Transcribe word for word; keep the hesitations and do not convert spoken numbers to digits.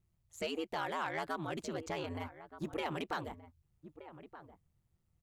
செய்தித்தாள அழகா மடிச்சு வச்சா என்ன? இப்படியா மடிப்பாங்க? இப்படியா மடிப்பாங்க?